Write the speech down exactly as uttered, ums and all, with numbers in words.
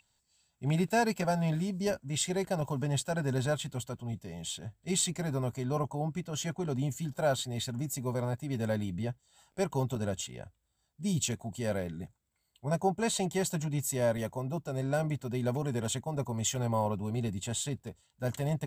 I militari che vanno in Libia vi si recano col benestare dell'esercito statunitense. Essi credono che il loro compito sia quello di infiltrarsi nei servizi governativi della Libia per conto della C I A. Dice Cucchiarelli: una complessa inchiesta giudiziaria condotta nell'ambito dei lavori della seconda commissione Moro duemiladiciassette dal tenente